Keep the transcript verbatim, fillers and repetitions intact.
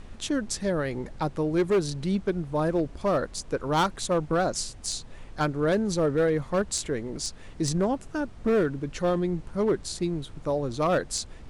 Richard tearing at the liver's deep and vital part that racks our breasts and rends our very heartstrings, is not that bird the charming poet sings with all his arts,